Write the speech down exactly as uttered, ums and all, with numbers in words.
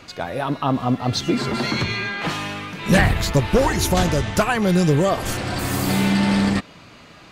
This guy, I'm, I'm, I'm, I'm speechless. Next, the boys find a diamond in the rough.